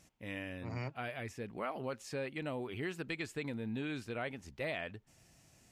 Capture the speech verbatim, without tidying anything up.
And mm-hmm. I, I said, well, what's, uh, you know, here's the biggest thing in the news that I can say, Dad,